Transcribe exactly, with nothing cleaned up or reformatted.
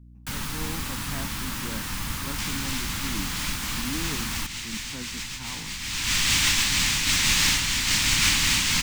role of Pastor Brett. Lesson number three, live in present power.